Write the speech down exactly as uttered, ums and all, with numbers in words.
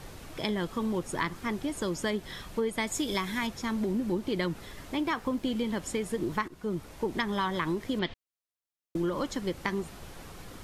L không một dự án Phan Thiết Dầu Giây với giá trị là hai trăm bốn mươi tư tỷ đồng. Lãnh đạo công ty liên hợp xây dựng Vạn Cường cũng đang lo lắng khi mà lỗ cho việc tăng